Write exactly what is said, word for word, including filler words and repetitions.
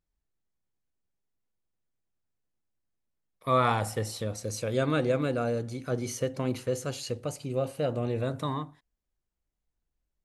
Ouais, c'est sûr, c'est sûr. Yamal, Yamal, à dix- à dix-sept ans, il fait ça. Je sais pas ce qu'il va faire dans les vingt ans, hein.